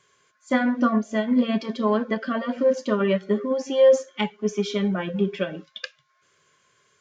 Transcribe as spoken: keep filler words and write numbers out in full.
Sam Thompson later told the colorful story of the Hoosiers' acquisition by Detroit.